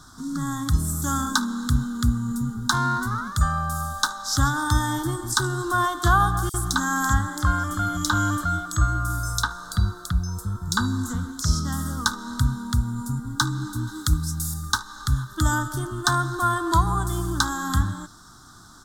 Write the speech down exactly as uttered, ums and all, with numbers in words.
Blocking up my